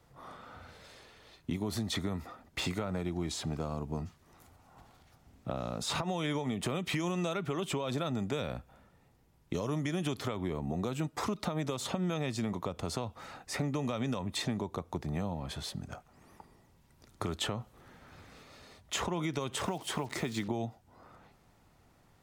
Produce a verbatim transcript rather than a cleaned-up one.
이곳은 지금 비가 내리고 있습니다, 여러분. 아, 삼오일공님, 저는 비 오는 날을 별로 좋아하진 않는데 여름비는 좋더라고요. 뭔가 좀 푸릇함이 더 선명해지는 것 같아서 생동감이 넘치는 것 같거든요. 하셨습니다. 그렇죠. 초록이 더 초록초록해지고